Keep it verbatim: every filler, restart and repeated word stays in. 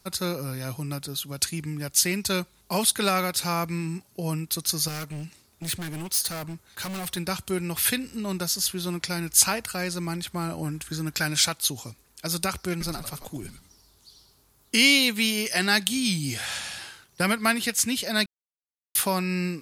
äh, Jahrhunderte ist übertrieben, Jahrzehnte ausgelagert haben und sozusagen nicht mehr genutzt haben, kann man auf den Dachböden noch finden und das ist wie so eine kleine Zeitreise manchmal und wie so eine kleine Schatzsuche. Also Dachböden sind einfach cool. E wie Energie. Damit meine ich jetzt nicht Energie von